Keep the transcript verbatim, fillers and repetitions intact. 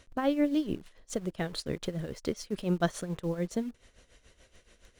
"By your leave," said the counsellor to the hostess, who came bustling towards him.